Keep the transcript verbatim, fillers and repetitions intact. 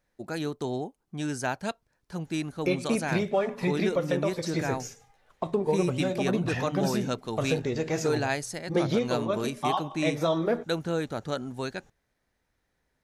Của các yếu tố như giá thấp, thông tin không rõ ràng, khối lượng niêm yết chưa cao. Khi tìm kiếm được con mồi hợp khẩu vị, đội lái sẽ thỏa thuận ngầm với phía công ty, đồng thời thỏa thuận với các